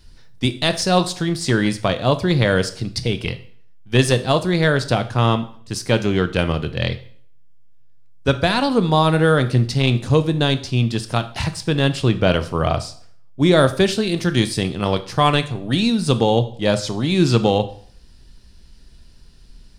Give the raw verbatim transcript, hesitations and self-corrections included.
The X L Extreme Series by L three Harris can take it. Visit L three harris dot com to schedule your demo today. The battle to monitor and contain covid nineteen just got exponentially better for us. We are officially introducing an electronic, reusable, yes, reusable,